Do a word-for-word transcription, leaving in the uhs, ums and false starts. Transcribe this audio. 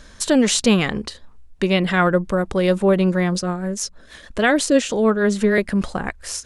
Just understand, began Howard abruptly, avoiding Graham's eyes, that our social order is very complex.